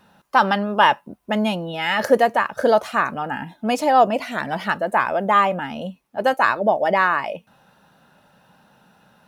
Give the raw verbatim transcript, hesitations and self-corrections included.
แต่มันแบบมันอย่างเงี้ยคือจะจ๋าคือเราถามแล้วนะไม่ใช่เราไม่ถามเราถามจะจ๋าว่าได้ไหมแล้วจะจ๋าก็บอกว่าได้